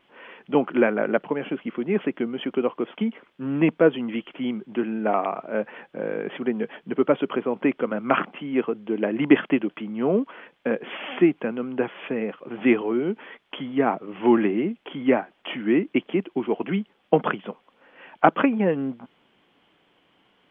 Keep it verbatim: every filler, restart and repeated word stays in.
Donc la, la, la première chose qu'il faut dire, c'est que M. Khodorkovsky n'est pas une victime de la, euh, euh, si vous voulez, ne, ne peut pas se présenter comme un martyr de la liberté d'opinion. Euh, c'est un homme d'affaires véreux qui a volé, qui a tué et qui est aujourd'hui en prison. Après, il y a une